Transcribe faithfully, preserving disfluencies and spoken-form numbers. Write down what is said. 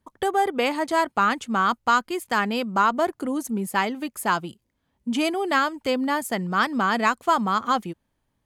October બે હજાર પાંચમાં પાકિસ્તાને બાબર ક્રૂઝ મિસાઇલ વિકસાવી, જેનું નામ તેમના સન્માનમાં રાખવામાં આવ્યું.